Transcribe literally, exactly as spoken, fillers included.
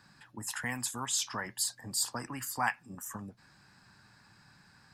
with transverse stripes and slightly flattened from the